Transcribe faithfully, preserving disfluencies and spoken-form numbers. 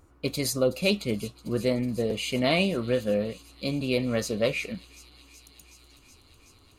It is located within the Cheyenne River Indian Reservation.